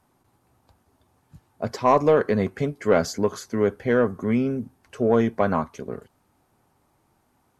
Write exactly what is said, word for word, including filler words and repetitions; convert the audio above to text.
A toddler in a pink dress looks through a pair of green toy binoculars.